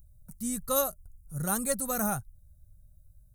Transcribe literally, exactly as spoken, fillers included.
ती क रांगेत उभा राहा.